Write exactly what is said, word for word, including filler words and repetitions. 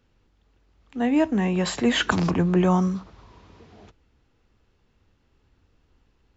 наверное я слишком влюблен